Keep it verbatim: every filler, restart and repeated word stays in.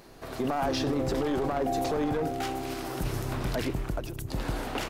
You might actually need to move them out to clean them. I just